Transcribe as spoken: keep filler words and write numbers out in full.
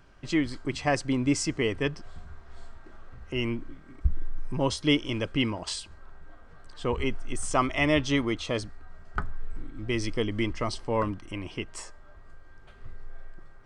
which, is, which has been dissipated in mostly in the P MOS. So it, it's some energy which has basically been transformed in heat.